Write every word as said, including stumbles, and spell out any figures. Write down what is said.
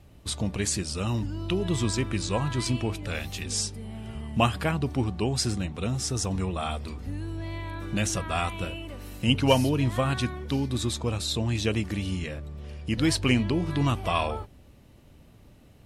Com precisão todos os episódios importantes, marcado por doces lembranças ao meu lado. Nessa data, em que o amor invade todos os corações de alegria e do esplendor do Natal,